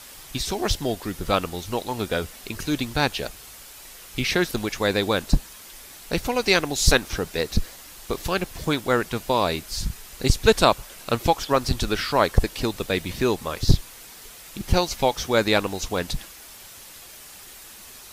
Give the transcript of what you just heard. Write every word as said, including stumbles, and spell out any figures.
He saw a small group of animals not long ago, including Badger. He shows them which way they went. They follow the animal's scent for a bit, but find a point where it divides. They split up, and Fox runs into the shrike that killed the baby field mice. He tells Fox where the animals went,